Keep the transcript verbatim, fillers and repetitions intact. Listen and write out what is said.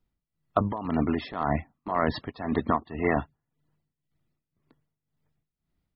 Abominably shy, Morris pretended not to hear.